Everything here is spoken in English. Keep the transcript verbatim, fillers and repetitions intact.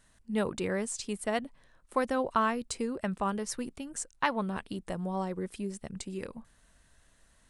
"No, dearest," he said, "for though I, too, am fond of sweet things, I will not eat them while I refuse them to you."